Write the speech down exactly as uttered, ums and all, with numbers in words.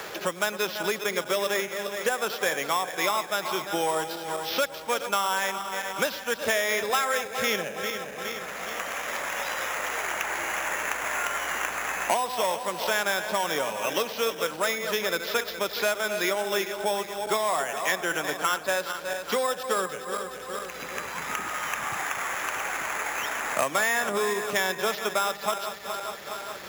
Tremendous leaping ability, devastating off the offensive boards. Six foot nine, Mister K, Larry Keenan. Also from San Antonio, elusive but rangy, and at six foot seven, the only, quote, guard entered in the contest, George Gervin. A man who can just about touch